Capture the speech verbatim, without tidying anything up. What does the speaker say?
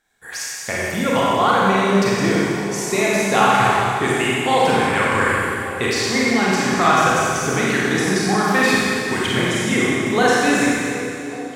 If you have a lot of mailing to do, Stamps dot com is the ultimate no-brainer. It streamlines your processes to make your business more efficient, which makes you less busy.